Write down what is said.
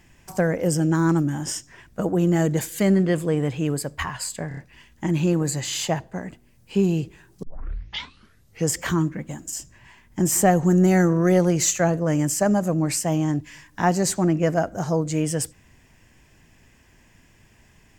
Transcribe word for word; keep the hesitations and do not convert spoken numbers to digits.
Author is anonymous, but we know definitively that he was a pastor and he was a shepherd. He loved his congregants. And so when they're really struggling, and some of them were saying, I just want to give up the whole Jesus.